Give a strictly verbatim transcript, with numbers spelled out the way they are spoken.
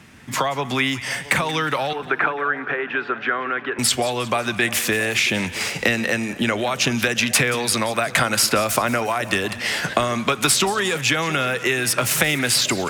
Probably colored all of the coloring pages of Jonah getting swallowed by the big fish and, and, and you know, watching VeggieTales and all that kind of stuff. I know I did. Um, but the story of Jonah is a famous story.